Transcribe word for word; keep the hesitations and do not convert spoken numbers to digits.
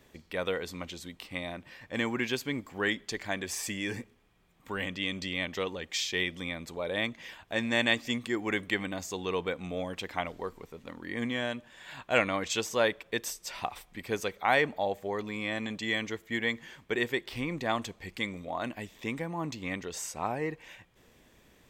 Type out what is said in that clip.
together as much as we can. And it would have just been great to kind of see Brandi and D'Andra like shade Leanne's wedding, and then I think it would have given us a little bit more to kind of work with at the reunion. I don't know, it's just like, it's tough because like I'm all for Leanne and D'Andra feuding, but if it came down to picking one, I think I'm on D'Andra's side.